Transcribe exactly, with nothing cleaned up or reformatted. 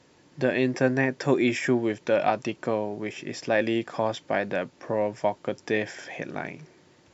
the Internet took issue with the article which is likely caused by the provocative headline